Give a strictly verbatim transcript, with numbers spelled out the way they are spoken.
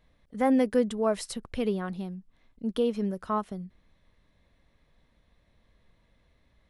Then the good dwarfs took pity on him, and gave him the coffin.